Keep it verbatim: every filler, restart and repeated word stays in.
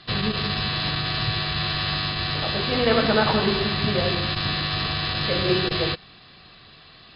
Pengine مثلا اخذ الجنسيه